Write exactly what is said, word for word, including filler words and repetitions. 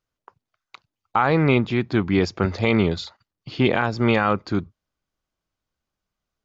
I need you to be spontaneous. He asked me out to